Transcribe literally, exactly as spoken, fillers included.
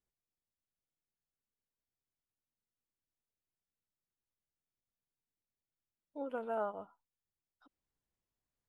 Oh là là.